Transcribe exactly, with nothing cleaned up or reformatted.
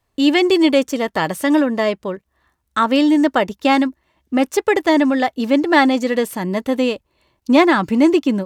ഇവൻറിനിടെ ചില തടസ്സങ്ങൾ ഉണ്ടായപ്പോൾ അവയിൽ നിന്ന് പഠിക്കാനും മെച്ചപ്പെടുത്താനുമുള്ള ഇവന്റ് മാനേജരുടെ സന്നദ്ധതയെ ഞാൻ അഭിനന്ദിക്കുന്നു.